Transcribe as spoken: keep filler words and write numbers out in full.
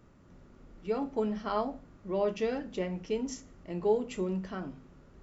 Yong Pung How Roger Jenkins and Goh Choon Kang